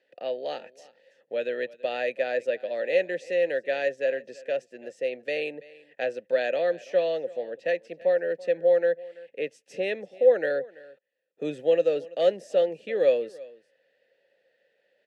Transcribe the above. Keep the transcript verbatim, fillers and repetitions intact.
a lot. Whether it's by guys like Arn Anderson or guys that are discussed in the same vein as a Brad Armstrong, a former tag team partner of Tim Horner. It's Tim Horner who's one of those unsung heroes